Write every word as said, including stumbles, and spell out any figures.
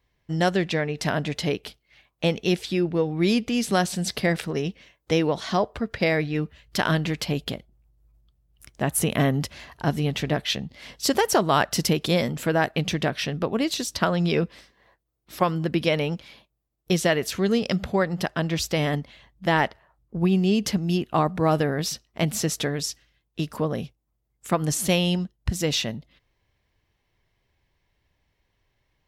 another journey to undertake. And if you will read these lessons carefully, they will help prepare you to undertake it. That's the end of the introduction. So that's a lot to take in for that introduction. But what it's just telling you from the beginning is that it's really important to understand that we need to meet our brothers and sisters equally from the same position.